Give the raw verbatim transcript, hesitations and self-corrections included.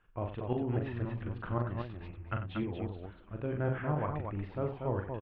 After all Missus Simpson's kindness to me, and yours, I don't know how I could be so horrid.